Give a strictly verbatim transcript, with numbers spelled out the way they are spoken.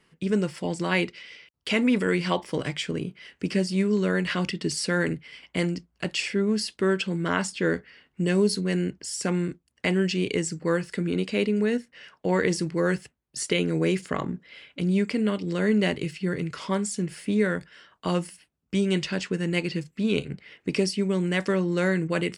even the false light, can be very helpful actually, because you learn how to discern. And a true spiritual master knows when some energy is worth communicating with or is worth staying away from. And you cannot learn that if you're in constant fear of being in touch with a negative being, because you will never learn what it